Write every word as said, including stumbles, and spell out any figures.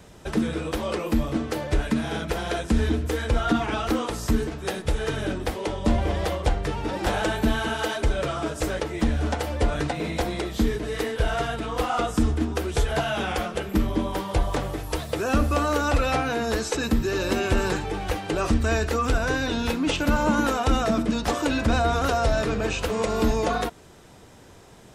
المشراف تدخل باب مشطوب